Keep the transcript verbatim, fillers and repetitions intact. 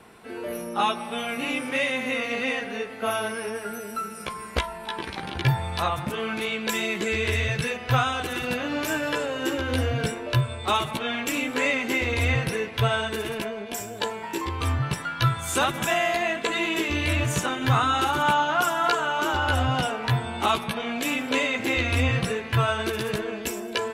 अपनी मेहर कर, अपनी मेहर कर, अपनी मेहर कर, सफेदी संभाल, अपनी मेहर कर।